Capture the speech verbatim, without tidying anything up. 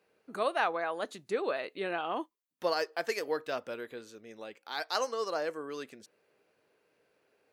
go that way. I'll let you do it, you know? But I, I think it worked out better because, I mean, like, I, I don't know that I ever really can